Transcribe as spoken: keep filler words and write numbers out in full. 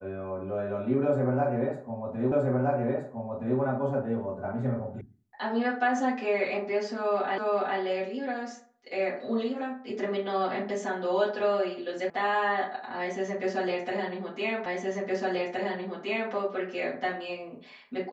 Pero lo de los libros es verdad que ves, como te digo, es verdad que ves, como te digo una cosa, te digo otra. A mí se me complica. A mí me pasa que empiezo a, a leer libros, eh, un libro, y termino empezando otro y los de a veces empiezo a leer tres al mismo tiempo, a veces empiezo a leer tres al mismo tiempo porque también me